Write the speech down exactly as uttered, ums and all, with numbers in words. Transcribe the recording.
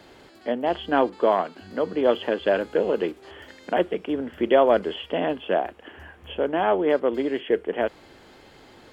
And that's now gone. Nobody else has that ability. And I think even Fidel understands that. So now we have a leadership that has